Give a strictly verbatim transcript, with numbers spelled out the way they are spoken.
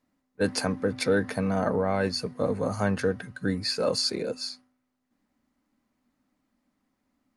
The temperature cannot rise above a hundred degrees Celsius.